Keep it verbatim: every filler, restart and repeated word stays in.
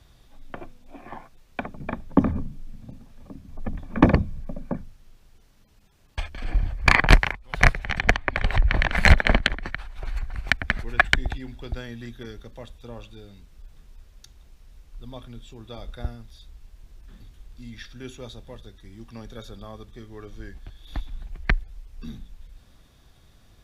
Aqui um bocadinho ali que, que a parte de trás de, da máquina de soldar quente e esfolheço essa parte aqui, o que não interessa nada porque agora vê